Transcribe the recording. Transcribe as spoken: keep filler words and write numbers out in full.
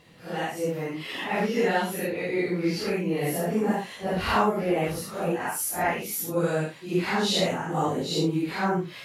collective and everything else in, in between, you know. So I think that the power of being able to create that space where you can share that knowledge and you can